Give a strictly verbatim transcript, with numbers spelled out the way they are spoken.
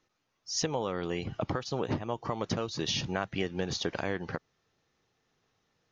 Similarly, a person with hemochromatosis should not be administered iron preparation.